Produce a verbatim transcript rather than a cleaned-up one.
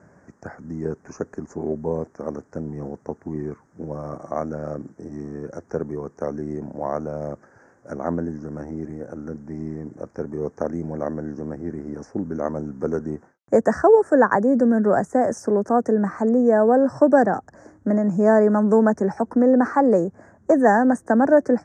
التحديات تشكل صعوبات على التنمية والتطوير وعلى التربية والتعليم وعلى العمل الجماهيري الذي التربية والتعليم والعمل الجماهيري هي صلب العمل البلدي. يتخوف العديد من رؤساء السلطات المحلية والخبراء من انهيار منظومة الحكم المحلي إذا ما استمرت